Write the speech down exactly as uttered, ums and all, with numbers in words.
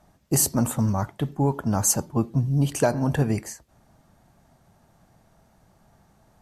Ist man von Magdeburg nach Saarbrücken nicht lange unterwegs.